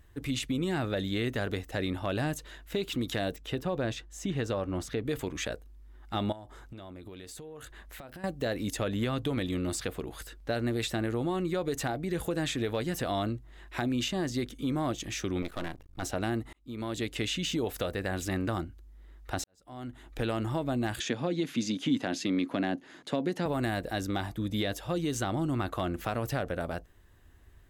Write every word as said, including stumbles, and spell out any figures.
پیشبینی اولیه در بهترین حالت فکر می‌کرد کتابش سی هزار نسخه بفروشد. اما نام گل سرخ فقط در ایتالیا دو میلیون نسخه فروخت. در نوشتن رمان یا به تعبیر خودش روایت آن همیشه از یک ایماج شروع می‌کند. مثلا ایماج کشیشی افتاده در زندان. پس از آن پلان‌ها و نقشه‌های فیزیکی ترسیم می‌کند تا بتواند از محدودیت‌های زمان و مکان فراتر برود.